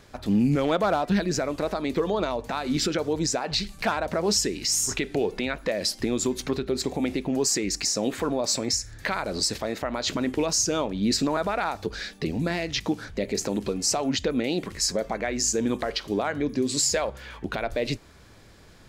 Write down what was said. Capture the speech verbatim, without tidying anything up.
Não é barato realizar um tratamento hormonal, tá? Isso eu já vou avisar de cara pra vocês. Porque, pô, tem a Testo, tem os outros protetores que eu comentei com vocês, que são formulações caras, você faz em farmácia de manipulação, e isso não é barato. Tem o médico, tem a questão do plano de saúde também, porque você vai pagar exame no particular, meu Deus do céu, o cara pede